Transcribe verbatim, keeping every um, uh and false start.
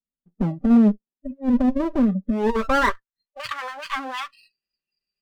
หนูก็เลยไปเดินไปที่สนามแล้วก็แบบไม่เอาแล้วไม่เอาแล้ว